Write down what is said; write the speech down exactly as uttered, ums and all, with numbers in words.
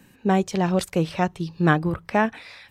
majiteľa horskej chaty Magurka,